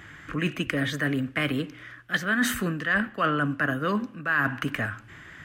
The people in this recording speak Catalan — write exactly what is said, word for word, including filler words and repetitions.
polítiques de l'imperi es van esfondrar quan l'emperador va abdicar.